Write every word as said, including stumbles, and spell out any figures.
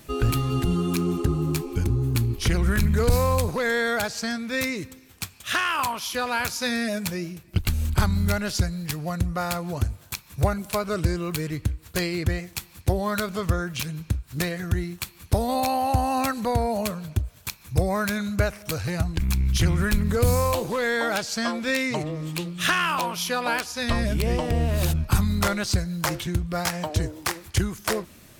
Children, go where I send thee. How shall I send thee? I'm gonna send you one by one. One for the little bitty baby, born of the Virgin Mary. Born, born, born in Bethlehem. Children, go where I send thee. How shall I send thee? I'm gonna send thee two by two. Two for